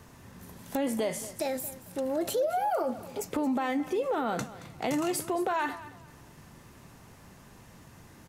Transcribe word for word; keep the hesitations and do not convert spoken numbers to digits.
What is this? This Timon. It's Pumbaa and Timon. And who is Pumbaa?